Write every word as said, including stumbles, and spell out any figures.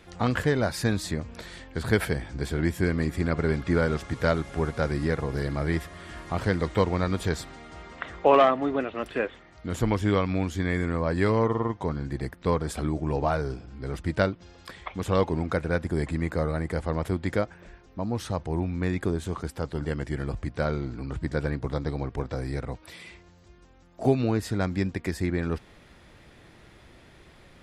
Ángel Asensio es jefe de Servicio de Medicina Preventiva del Hospital Puerta de Hierro de Madrid. Ángel, doctor, buenas noches. Hola, muy buenas noches. Nos hemos ido al Mount Sinai de Nueva York con el director de Salud Global del hospital. Hemos hablado con un catedrático de Química Orgánica y Farmacéutica. Vamos a por un médico de esos que está todo el día metido en el hospital, un hospital tan importante como el Puerta de Hierro. ¿Cómo es el ambiente que se vive en los